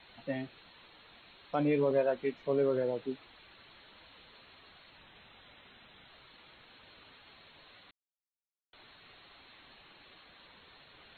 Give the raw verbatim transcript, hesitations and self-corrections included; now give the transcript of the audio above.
खाते हैं, पनीर वगैरह की, छोले वगैरह की।